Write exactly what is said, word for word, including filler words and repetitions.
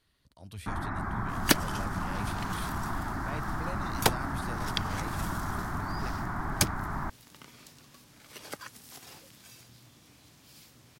Enthousiaste natuur en racefiets. Bij het plannen en samenstellen van de race